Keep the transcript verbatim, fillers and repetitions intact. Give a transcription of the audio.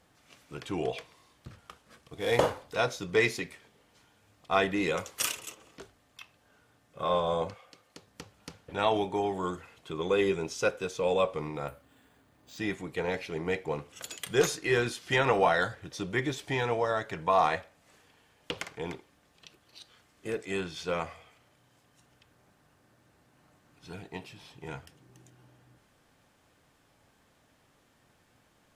the tool. Okay, that's the basic idea. Uh, now we'll go over to the lathe and set this all up and uh, see if we can actually make one. This is piano wire. It's the biggest piano wire I could buy, and it is uh, is that inches? Yeah.